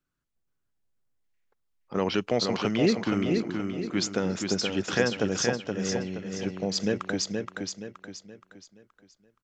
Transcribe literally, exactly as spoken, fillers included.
Alors, je pense en premier que, que, que c'est un, c'est un sujet très intéressant. intéressant, intéressant, intéressant. Je pense même que, même que, même que, même que, même que,